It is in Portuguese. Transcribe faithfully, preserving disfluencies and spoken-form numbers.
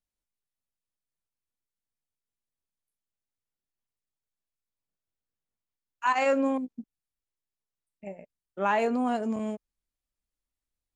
Lá eu não, é, lá eu não, eu não